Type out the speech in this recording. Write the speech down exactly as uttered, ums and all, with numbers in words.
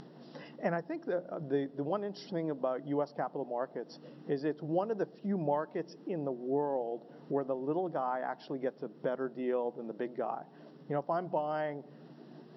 And I think the, the, the one interesting thing about U S capital markets is it's one of the few markets in the world where the little guy actually gets a better deal than the big guy. You know, if I'm buying